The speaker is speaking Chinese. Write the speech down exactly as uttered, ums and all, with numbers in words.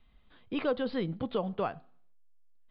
一个就是你不中断，